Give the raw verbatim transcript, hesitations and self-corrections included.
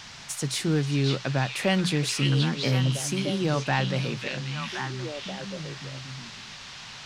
It's the two of you about trends you're seeing in C E O bad behavior.